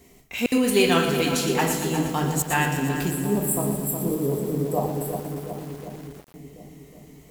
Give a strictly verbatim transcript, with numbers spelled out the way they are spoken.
Who was Leonardo da Vinci as you understand him? Because